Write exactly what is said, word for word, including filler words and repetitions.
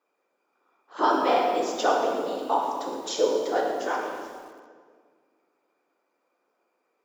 Her man is dropping me off to Chiltern Drive.